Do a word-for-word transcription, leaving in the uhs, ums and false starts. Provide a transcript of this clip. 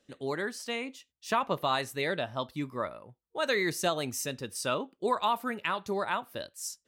Order stage? Shopify's there to help you grow. Whether you're selling scented soap or offering outdoor outfits,